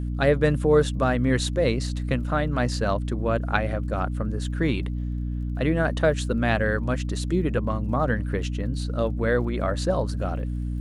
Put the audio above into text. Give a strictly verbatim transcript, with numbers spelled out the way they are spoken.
I have been forced by mere space to confine myself to what I have got from this creed. I do not touch the matter much disputed among modern Christians of where we ourselves got it.